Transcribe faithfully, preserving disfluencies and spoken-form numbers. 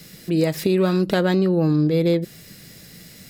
yafiirwa mutabani we omuberebe.